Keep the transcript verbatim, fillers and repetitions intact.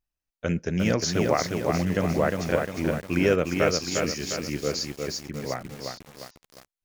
Entenia el seu art com un llenguatge i l'omplia de frases suggestives i estimulants.